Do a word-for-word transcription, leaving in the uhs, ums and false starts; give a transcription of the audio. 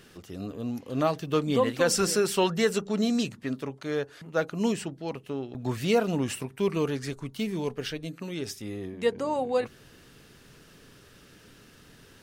În, în, în alte domenii, Domnul adică să se soldeze cu nimic, pentru că dacă nu-i suportul guvernului, structurilor executive, ori președintele nu este... De două ori